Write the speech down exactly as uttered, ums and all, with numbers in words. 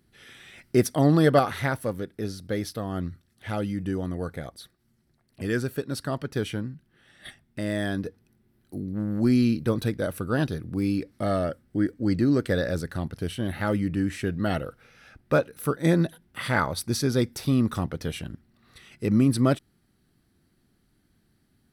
It's only about half of it is based on how you do on the workouts. It is a fitness competition, and we don't take that for granted. We uh, we we do look at it as a competition, and how you do should matter. But for in-house, this is a team competition. It means much